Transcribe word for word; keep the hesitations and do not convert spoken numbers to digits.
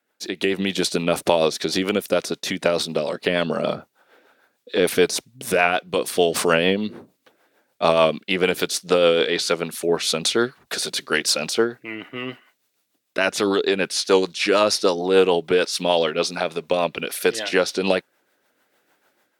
it gave me just enough pause, because even if that's a two thousand dollars camera, if it's that but full frame, um, even if it's the A seven four sensor, because it's a great sensor, mm-hmm. that's a re- and it's still just a little bit smaller. It doesn't have the bump, and it fits yeah. just in like